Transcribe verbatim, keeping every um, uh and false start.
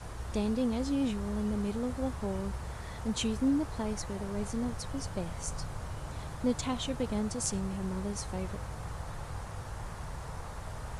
standing as usual in the middle of the hall and choosing the place where the resonance was best, Natasha began to sing her mother's favourite